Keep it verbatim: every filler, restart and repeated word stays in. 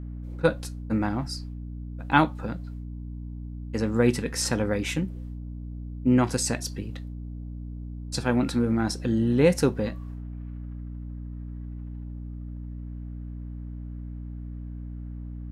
put the mouse, the output is a rate of acceleration, not a set speed. So if I want to move the mouse a little bit,